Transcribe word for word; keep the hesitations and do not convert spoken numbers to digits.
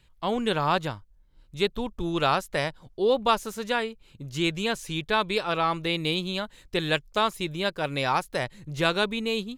अऊं नराज आं जे तूं टूरै आस्तै ओह् बस्स सुझाई जेह्दियां सीटां बी अरामदेह् नेईं हियां ते लत्तां सिद्धियां करने आस्तै जगह बी नेईं ही।